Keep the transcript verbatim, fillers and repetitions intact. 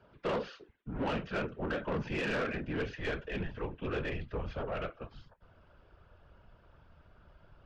dos. Muestran una considerable diversidad en la estructura de estos aparatos.